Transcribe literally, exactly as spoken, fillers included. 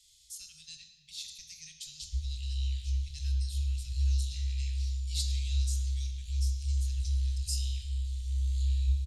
Sana önerim bir şirkete girip çalışmak olabilir. Çünkü neden diye sorarsan biraz daha hani iş dünyasını görmek aslında insana çok katkı sağlıyor.